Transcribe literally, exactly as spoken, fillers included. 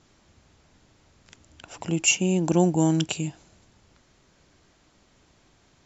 включи игру гонки